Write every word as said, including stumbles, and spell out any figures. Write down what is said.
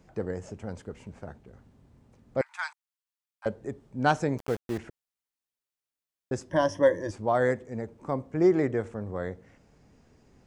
activates the transcription factor. But it turns out that it, nothing could be. This pathway is wired in a completely different way.